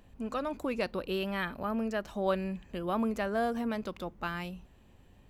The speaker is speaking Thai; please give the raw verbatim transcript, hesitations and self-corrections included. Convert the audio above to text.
มึงก็ต้องคุยกับตัวเองอะว่ามึงจะทนหรือว่ามึงจะเลิกให้มันจบๆไป